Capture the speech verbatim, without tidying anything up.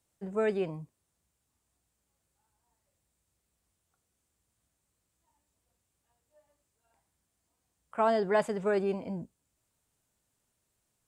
Virgin. Crowned Blessed Virgin in